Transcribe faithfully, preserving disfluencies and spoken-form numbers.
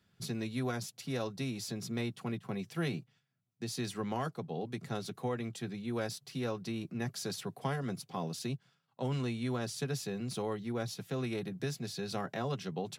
in the U S T L D since May twenty twenty-three. This is remarkable because, according to the U S T L D Nexus Requirements Policy, only U S citizens or U S affiliated businesses are eligible to